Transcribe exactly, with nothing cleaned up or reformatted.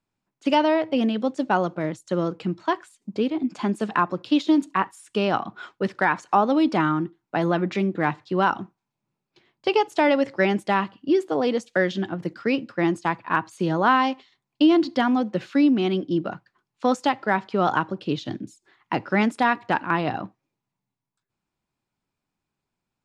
Together, they enable developers to build complex, data-intensive applications at scale with graphs all the way down by leveraging GraphQL. To get started with GrandStack, use the latest version of the Create GrandStack app C L I and download the free Manning ebook, Full Stack GraphQL Applications, at grandstack dot io.